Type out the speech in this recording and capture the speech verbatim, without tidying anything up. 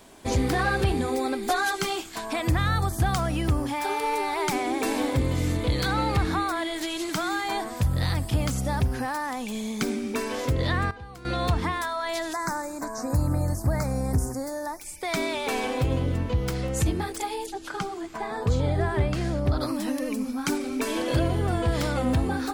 You love me, no one above me, and I was all you had. And all my heart is beating for you, and I can't stop crying. I don't know how I allow you to treat me this way, and still I stay. See, my days are cold without you, without you, but I'm hurting while I'm leaving. And all my